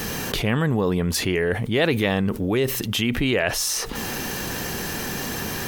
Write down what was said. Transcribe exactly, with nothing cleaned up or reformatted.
Cameron Williams here, yet again, with G P S.